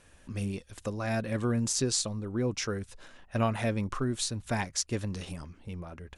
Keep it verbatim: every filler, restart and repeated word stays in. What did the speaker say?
me if the lad ever insists on the real truth and on having proofs and facts given to him," he muttered.